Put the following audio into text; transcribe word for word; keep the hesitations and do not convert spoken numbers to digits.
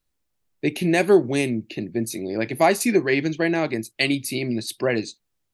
They can never win convincingly. Like if I see the Ravens right now against any team and the spread is